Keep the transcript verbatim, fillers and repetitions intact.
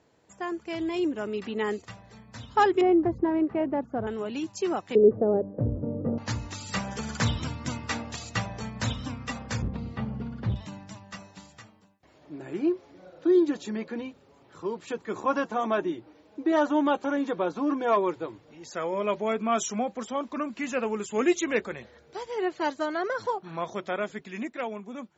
هستند که نعیم را می‌بینند. حال بیاین بشنوین که در سارنوالی چی واقع می‌شود. نعیم، تو اینجا چی میکنی؟ خوب شد که خودت آمدی. بی از اون مطور اینجا به زور می آوردم. این سوالا باید ما از شما پرسان کنم که اینجا در ولسوالی چی میکنی؟ پدر فرزانه، من خو من خو طرف کلینیک روان بودم.